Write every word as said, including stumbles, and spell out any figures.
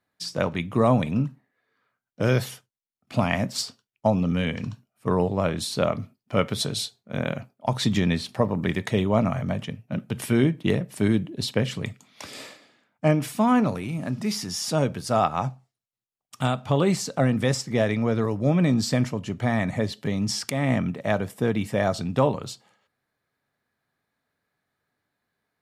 They'll be growing earth plants on the moon for all those um, purposes. Uh, oxygen is probably the key one, I imagine. But food, yeah, food especially. And finally, and this is so bizarre, uh, police are investigating whether a woman in central Japan has been scammed out of thirty thousand dollars